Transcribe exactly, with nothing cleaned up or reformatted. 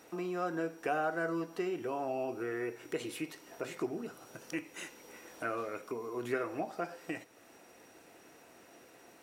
Mignonne Carlotte est longue. Puis ainsi de suite, pas jusqu'au bout. Là. Alors, on dirait un moment ça.